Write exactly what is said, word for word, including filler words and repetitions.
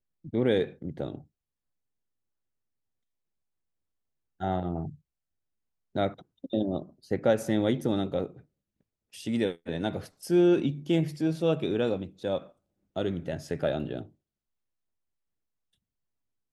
どれ見たの？ああ、だからの世界戦はいつもなんか不思議だよね。なんか普通、一見普通そうだけど裏がめっちゃあるみたいな世界あるじゃん。